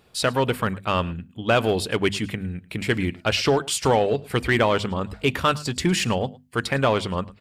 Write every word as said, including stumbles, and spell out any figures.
several different um, levels at which you can contribute. A short stroll for three dollars a month, a constitutional for ten dollars a month,